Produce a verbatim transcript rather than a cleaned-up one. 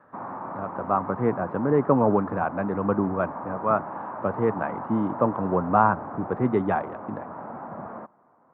นะครับแต่บางประเทศอาจจะไม่ได้กังวลขนาดนั้นเดี๋ยวเรามาดูกันนะครับว่าประเทศไหนที่ต้องกังวลบ้างคือประเทศใหญ่ๆที่ไหน